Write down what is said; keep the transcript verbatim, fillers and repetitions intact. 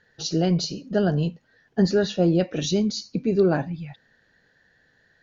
El silenci de la nit ens les feia presents i pidolàries.